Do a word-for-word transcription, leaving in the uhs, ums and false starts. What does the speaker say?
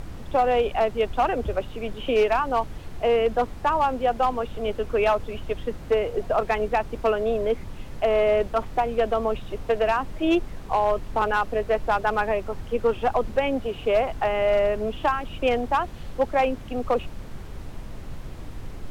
Wczoraj wieczorem, czy właściwie dzisiaj rano dostałam wiadomość, nie tylko ja, oczywiście wszyscy z organizacji polonijnych dostali wiadomość z federacji od pana prezesa Adama Gajkowskiego, że odbędzie się msza święta w ukraińskim kościele.